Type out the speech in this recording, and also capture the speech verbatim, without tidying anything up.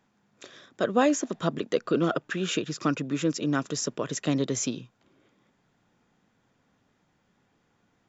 But wise of a public that could not appreciate his contributions enough to support his candidacy.